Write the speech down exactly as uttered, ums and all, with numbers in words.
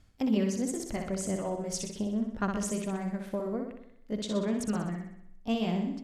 "And here's Missus Pepper," said old Mister King, pompously drawing her forward, "the children's mother. And